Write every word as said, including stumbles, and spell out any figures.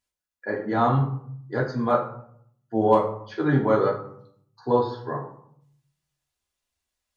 at Yam Yatimat for chilly weather close from.